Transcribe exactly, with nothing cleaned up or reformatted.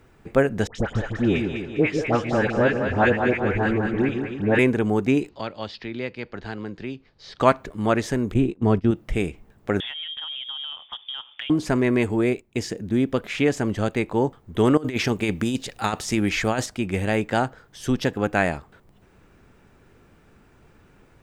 पर दस्तखत किए। इस अवसर पर भारत के प्रधानमंत्री नरेंद्र मोदी और ऑस्ट्रेलिया के प्रधानमंत्री स्कॉट मॉरिसन भी मौजूद थे। कम समय में हुए इस द्विपक्षीय समझौते को दोनों देशों के बीच आपसी विश्वास की गहराई का सूचक बताया।